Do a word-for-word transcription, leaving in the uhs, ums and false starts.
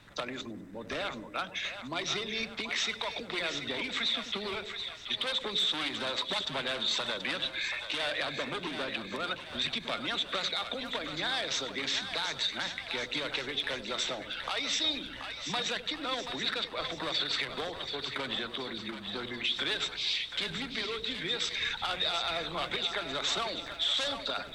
capitalismo moderno, né? Mas ele tem que ser acompanhado de infraestrutura, de todas as condições das quatro variáveis de saneamento, que é a da mobilidade urbana, dos equipamentos, para acompanhar essa densidade, né? Que é, que é a verticalização. Aí sim, mas aqui não, por isso que a população se revolta contra o plano diretor de dois mil e vinte e três, que liberou de vez a, a, a, a verticalização solta.